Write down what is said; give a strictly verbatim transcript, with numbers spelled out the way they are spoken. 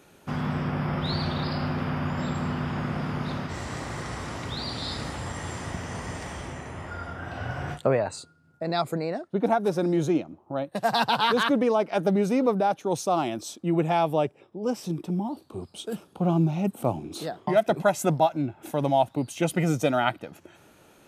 Oh, yes. And now for Nina? We could have this in a museum, right? This could be like at the Museum of Natural Science, you would have like, listen to moth poops, put on the headphones. Yeah. You have to press the button for the moth poops just because it's interactive.